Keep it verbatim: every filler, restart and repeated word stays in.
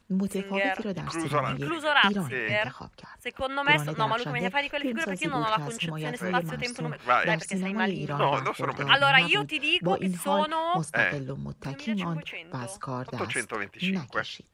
موسیقی رو در سینمای ایران انتخاب کرد. Secondo me, no, ma lui come fai di quelle figure perché io non ho la concezione spazio-tempo numerico. Dai, perché sei malino. No, non sono malino. Allora io ti dico che sono millecinquecento. ottocentoventicinque.